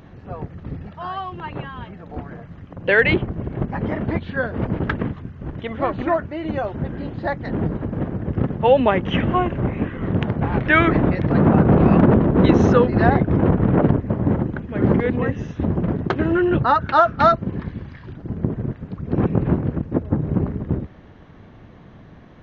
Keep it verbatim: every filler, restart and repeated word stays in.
So. Oh my God. He's a warrior. thirty? I get a picture. Give me a short video, fifteen seconds. Oh my God. Dude. He's so big. Oh my goodness. No, no, no. Up, up, up.